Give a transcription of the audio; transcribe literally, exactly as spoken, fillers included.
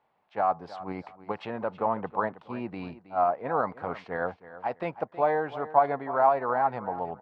job this week, which ended up going to Brent Key, the uh, interim coach there. I think the players are probably going to be rallied around him a little